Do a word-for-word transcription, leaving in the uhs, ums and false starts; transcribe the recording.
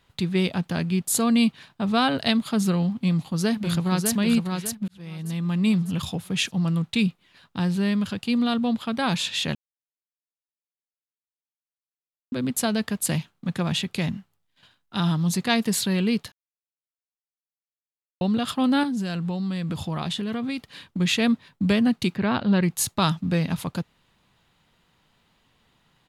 טבעי התאגיד סוני, אבל הם חזרו עם חוזה בחברה עצמאית ונאמנים לחופש אומנותי. אז מחכים לאלבום חדש של במצד הקצה, מקווה שכן. המוזיקאית ישראלית אלבום לאחרונה זה אלבום בכורה של רבית בשם בין התקרה לרצפה בהפקת